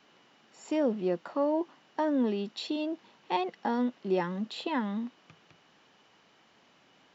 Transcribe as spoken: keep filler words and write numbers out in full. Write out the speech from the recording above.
Sylvia Kho Ng Li Chin and Ng Liang Chiang